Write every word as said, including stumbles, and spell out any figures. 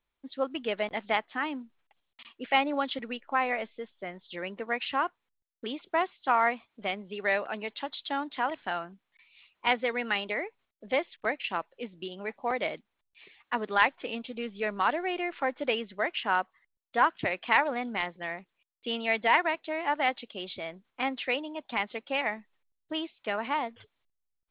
will be given at that time. If anyone should require assistance during the workshop, please press star, then zero on your touchtone telephone. As a reminder, this workshop is being recorded. I would like to introduce your moderator for today's workshop, Doctor Carolyn Masner, Senior Director of Education and Training at Cancer Care. Please go ahead.